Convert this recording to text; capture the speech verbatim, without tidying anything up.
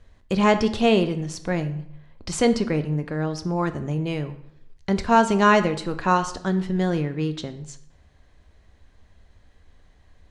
It had decayed in the spring, disintegrating the girls more than they knew, and causing either to accost unfamiliar regions.